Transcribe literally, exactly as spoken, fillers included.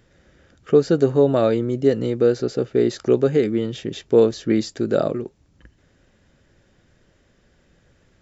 closer to home our immediate neighbours also face global headwinds which pose risks to the outlook